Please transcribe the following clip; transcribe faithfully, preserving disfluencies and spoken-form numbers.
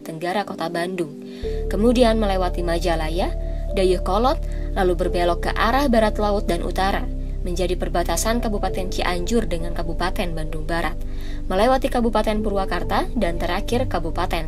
Tenggara Kota Bandung, kemudian melewati Majalaya, Dayakolot, lalu berbelok ke arah barat laut dan utara, menjadi perbatasan Kabupaten Cianjur dengan Kabupaten Bandung Barat, melewati Kabupaten Purwakarta, dan terakhir Kabupaten